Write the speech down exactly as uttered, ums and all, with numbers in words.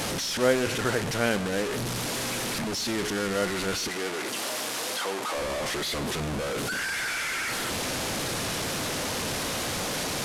It's right at the right time, right? We'll see if Aaron Rodgers has to get a toe cut off or something, but